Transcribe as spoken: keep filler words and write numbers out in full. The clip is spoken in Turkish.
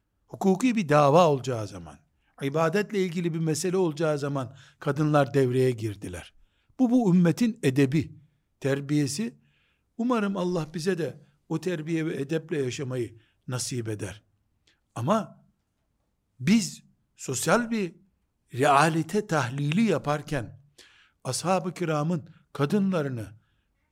Hukuki bir dava olacağı zaman, ibadetle ilgili bir mesele olacağı zaman kadınlar devreye girdiler. Bu bu ümmetin edebi, terbiyesi. Umarım Allah bize de o terbiye ve edeple yaşamayı nasip eder. Ama biz sosyal bir realite tahlili yaparken ashab-ı kiramın kadınlarını